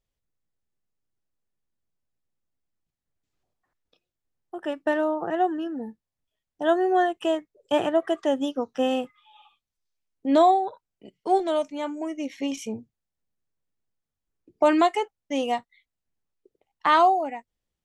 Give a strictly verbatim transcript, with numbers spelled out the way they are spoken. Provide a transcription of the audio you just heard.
Ok, pero es lo mismo. Es lo mismo de que, es, es lo que te digo, que no, uno lo tenía muy difícil. Por más que te diga, ahora.